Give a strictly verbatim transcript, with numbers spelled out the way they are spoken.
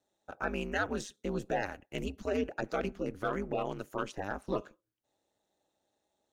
I mean, that was, it was bad. And he played, I thought he played very well in the first half. Look,